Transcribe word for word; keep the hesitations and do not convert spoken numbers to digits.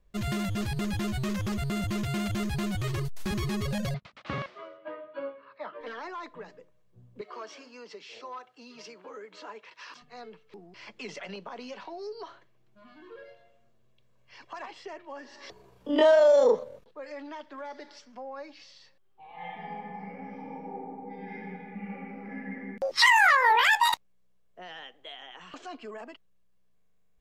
Yeah, and I like Rabbit because he uses short, easy words like, and is anybody at home? What I said was, no. But isn't that the rabbit's voice? Hello, Rabbit. Uh, uh, thank you, Rabbit.